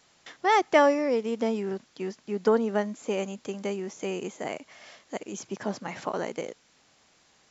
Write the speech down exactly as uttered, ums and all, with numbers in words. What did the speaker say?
when I tell you already then you you you don't even say anything then you say it's like like it's because my fault like that